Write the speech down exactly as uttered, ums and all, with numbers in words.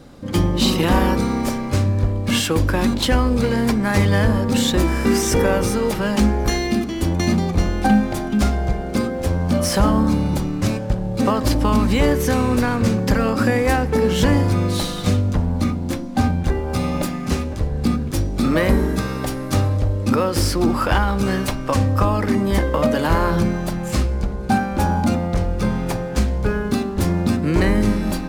Świat szuka ciągle najlepszych wskazówek, co podpowiedzą nam trochę jak żyć. My go słuchamy pokornie od lat. My